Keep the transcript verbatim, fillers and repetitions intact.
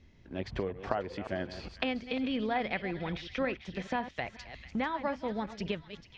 next to a privacy fence. And Indy led everyone straight to the suspect. Now Russell wants to give